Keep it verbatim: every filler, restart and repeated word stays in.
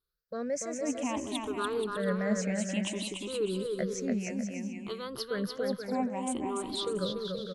While Missus LeCat was providing for her master's future security at Seaview, events were in full progress at North Shingle.